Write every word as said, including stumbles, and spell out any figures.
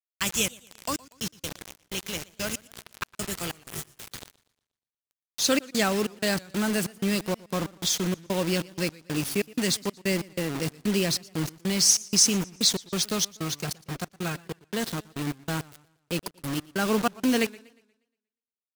Ayer, hoy y siempre. Leclerc, George, a tope con la cruz. Soria ya urge a Fernández Añueco a formar su nuevo gobierno de coalición después de, de, de cien días de sanciones y sin presupuestos con los que afrontar la compleja económica. La agrupación de